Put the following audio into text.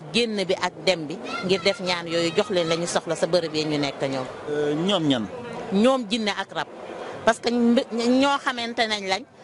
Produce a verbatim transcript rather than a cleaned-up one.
génn bi ak dem bi ngir def ñaan yooyu jox leen la ñu soxla sa bërëb yi ñu nekk ñoom. ñoom ñan. ñoom jinne ak rab parce que ñoo xamante nañ lañ.